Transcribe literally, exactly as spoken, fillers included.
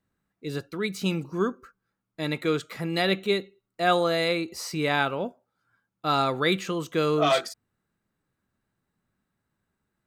is a three-team group, and it goes Connecticut, L A, Seattle. Uh, Rachel's goes... Uh,